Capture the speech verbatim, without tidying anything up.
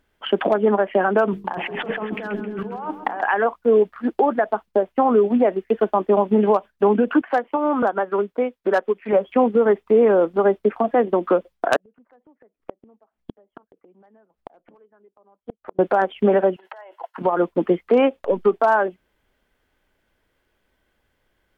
ce troisième référendum a fait soixante-quinze mille voix, alors qu'au plus haut de la participation, le oui avait fait soixante et onze mille voix. Donc de toute façon, la majorité de la population veut rester, euh, veut rester française. Donc euh, de toute façon, cette, cette non-participation, c'était une manœuvre pour les indépendantistes pour ne pas assumer le résultat et pour pouvoir le contester. On ne peut pas